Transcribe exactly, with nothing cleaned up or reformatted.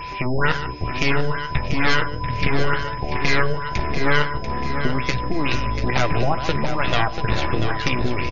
Here, here, here, here, here, here, we have lots of more adapters for your T V.